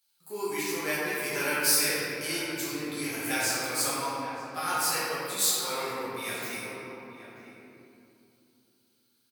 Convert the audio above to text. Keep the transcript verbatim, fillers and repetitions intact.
को विश्वव्यापी वितरण से एक जून दुई हजार सत्रसम्म पाँच सय पच्चीस करोड रुपियाँ थियो।